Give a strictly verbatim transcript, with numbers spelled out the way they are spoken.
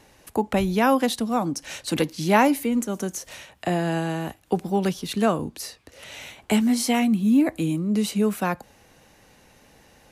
Kok bij jouw restaurant, zodat jij vindt dat het uh, op rolletjes loopt. En we zijn hierin dus heel vaak